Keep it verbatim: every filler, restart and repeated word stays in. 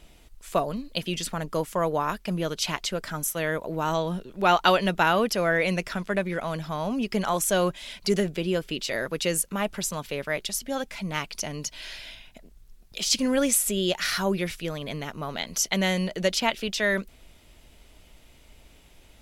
phone if you just want to go for a walk and be able to chat to a counselor while while out and about or in the comfort of your own home. You can also do the video feature, which is my personal favorite, just to be able to connect, and she can really see how you're feeling in that moment. And then the chat feature,